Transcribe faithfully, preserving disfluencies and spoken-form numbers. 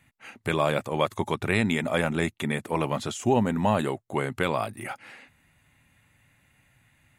Pelaajat ovat koko treenien ajan leikkineet olevansa Suomen maajoukkueen pelaajia.